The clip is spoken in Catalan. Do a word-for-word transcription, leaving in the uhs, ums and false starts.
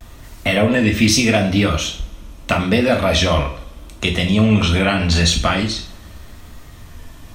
Era un edifici grandiós, també de rajol, que tenia uns grans espais